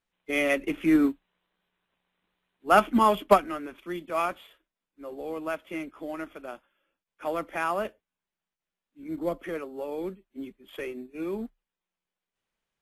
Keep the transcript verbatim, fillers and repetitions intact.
And if you left mouse button on the three dots in the lower left-hand corner for the color palette, you can go up here to load, and you can say new,